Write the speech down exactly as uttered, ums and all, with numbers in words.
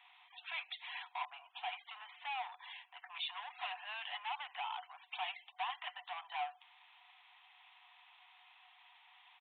stripped while being placed in a cell. The Commission also heard another guard was placed back at the Don Dale